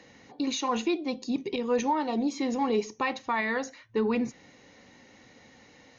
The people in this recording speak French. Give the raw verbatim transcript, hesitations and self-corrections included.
Il change vite d'équipe et rejoint à la mi-saison les Spitfires de Windsor.